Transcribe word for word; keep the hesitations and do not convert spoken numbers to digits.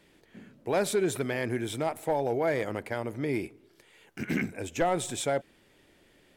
Blessed is the man who does not fall away on account of me. As John's disciple,